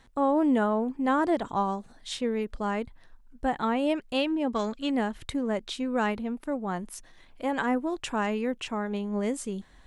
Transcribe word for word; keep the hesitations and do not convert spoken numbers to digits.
"Oh, no, not at all," she replied. "But I am amiable enough to let you ride him for once, and I will try your charming Lizzie."